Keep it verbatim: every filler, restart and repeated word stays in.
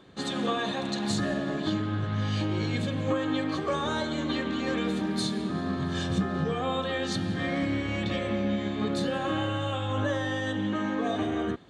Do I have to tell you, even when you're crying, you're beautiful too. The world is beating you down and around.